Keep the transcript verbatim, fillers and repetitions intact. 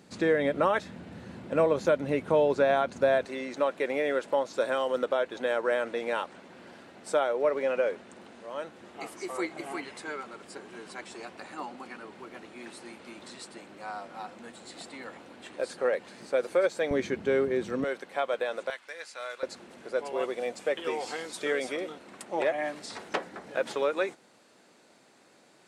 steering at night, and all of a sudden he calls out that he's not getting any response to the helm and the boat is now rounding up. So what are we going to do, Ryan? If, if we if we determine that it's, that it's actually at the helm, we're going to we're going to use the, the existing uh, uh, emergency steering. Which is, that's correct. So the first thing we should do is remove the cover down the back there. So let's because that's well, where we can inspect the steering gear. All yep. hands. Absolutely.